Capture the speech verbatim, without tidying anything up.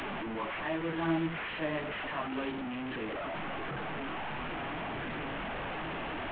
Ireland Fed tabloid newspaper.